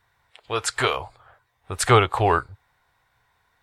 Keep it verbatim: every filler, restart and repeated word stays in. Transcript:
Let's go. Let's go to court.